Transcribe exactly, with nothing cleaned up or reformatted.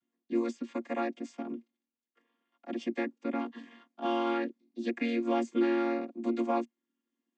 Йосифа Каракіса, архітектора, який, власне, будував